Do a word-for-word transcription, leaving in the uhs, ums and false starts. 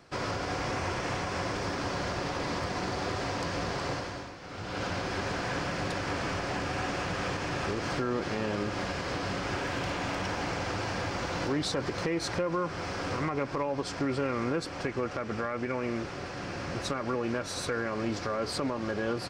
Go through and reset the case cover. I'm not going to put all the screws in on this particular type of drive. You don't even, it's not really necessary on these drives. Some of them it is.